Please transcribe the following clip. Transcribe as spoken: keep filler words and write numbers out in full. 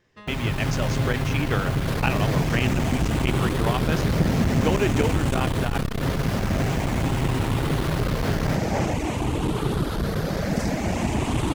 maybe an Excel spreadsheet or, I don't know, a random piece of paper in your office, go to doter doc dot com.